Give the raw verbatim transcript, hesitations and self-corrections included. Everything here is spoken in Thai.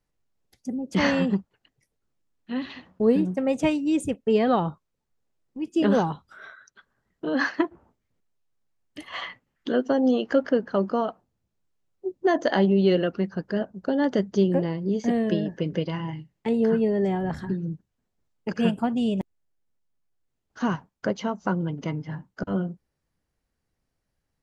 จะไม่ใช่อุ้ยจะไม่ใช่ยี่สิบปีแล้วเหรอวิจริงเหรอแล้วตอนนี้ก็คือเขาก็น่าจะอายุเยอะแล้วไหมคะก็ก็น่าจะจริงก็นะยี่เออสิบปีเป็นไปได้อายุค่ะเยอะแล้วล่ะค่ะอืมแต่เพลงเขาค่ะดีนะค่ะก็ชอบฟังเหมือนกันค่ะก็